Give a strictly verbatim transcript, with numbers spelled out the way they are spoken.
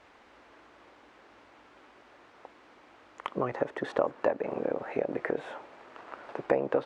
Might have to start dabbing though here because the paint doesn't